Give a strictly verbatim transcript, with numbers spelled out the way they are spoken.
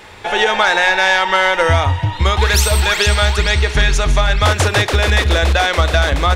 For your mind and I am murderer. Murder this up, live your mind to make you feel so fine. Man's a nickel, nickel and dime a dime.